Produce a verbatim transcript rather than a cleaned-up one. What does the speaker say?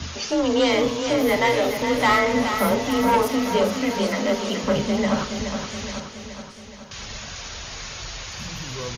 心里面现在那种孤单和寂寞是只有自己能够体会，真的。